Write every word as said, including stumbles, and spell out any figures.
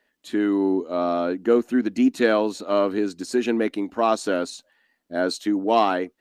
to uh, go through the details of his decision-making process as to why